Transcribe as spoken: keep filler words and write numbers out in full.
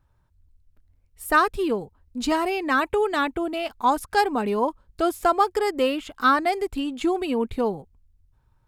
સાથીઓ, જ્યારે નાટૂ નાટૂને ઓસ્કર મળ્યો તો સમગ્ર દેશ આનંદથી ઝૂમી ઉઠ્યો.